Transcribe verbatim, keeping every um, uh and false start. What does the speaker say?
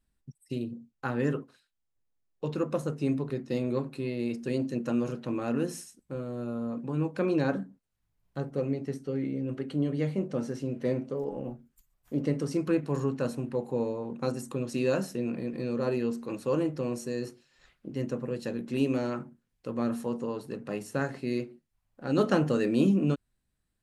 Sí, a ver, otro pasatiempo que tengo que estoy intentando retomarlo es, ah, bueno, caminar. Actualmente estoy en un pequeño viaje, entonces intento, intento siempre ir por rutas un poco más desconocidas en, en, en horarios con sol, entonces intento aprovechar el clima, tomar fotos del paisaje, ah, no tanto de mí, no